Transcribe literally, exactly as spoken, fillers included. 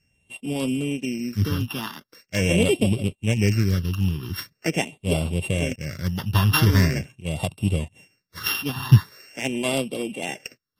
more movies okay. than that. Uh, not maybe other movies. Okay. Yeah, with uh, uh, Bong Joon-ho. Yeah, Hot Potato. Yeah, I love those Jack.